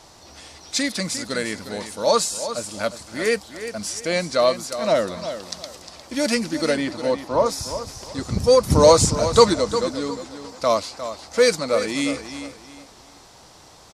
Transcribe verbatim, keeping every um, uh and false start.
Chief thinks it's a good idea to vote for us, as it will help to create and sustain jobs in Ireland. If you think it would be a good idea to vote for us, you can vote for us at w w w dot tradesman dot I E